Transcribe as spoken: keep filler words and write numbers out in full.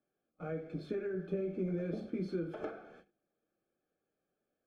I considered taking this piece of